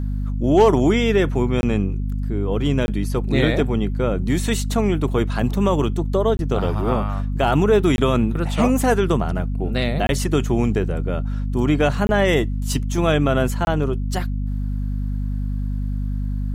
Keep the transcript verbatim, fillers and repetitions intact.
오월 오일에 보면은 그 어린이날도 있었고 네. 이럴 때 보니까 뉴스 시청률도 거의 반토막으로 뚝 떨어지더라고요. 아. 그러니까 아무래도 이런 그렇죠. 행사들도 많았고 네. 날씨도 좋은 데다가 또 우리가 하나에 집중할 만한 사안으로 쫙